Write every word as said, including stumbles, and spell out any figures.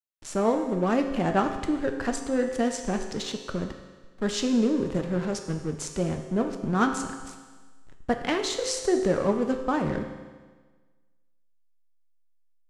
So the wife had off to her custards as fast as she could, for she knew that her husband would stand no nonsense. But as she stood there over the fire,